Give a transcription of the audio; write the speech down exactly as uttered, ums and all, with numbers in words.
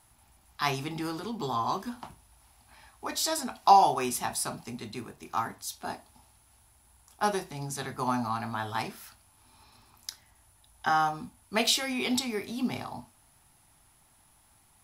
I even do a little blog, which doesn't always have something to do with the arts, but other things that are going on in my life. Um, make sure you enter your email.